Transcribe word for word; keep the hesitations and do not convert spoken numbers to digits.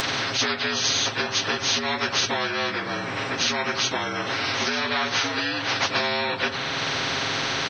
So this, it's, it's not expired, you know, it's not expired. They are actually, uh,